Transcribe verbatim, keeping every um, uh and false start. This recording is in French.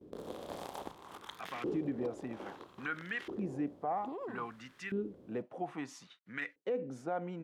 À partir du verset vingt. Ne méprisez pas, mmh. leur dit-il, les prophéties, mais examinez